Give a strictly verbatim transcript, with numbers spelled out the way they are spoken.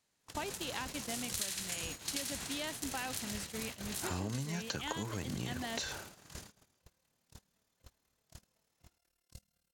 Quite the academic resume. She has a B S in biochemistry, a nutrition degree, and an M S.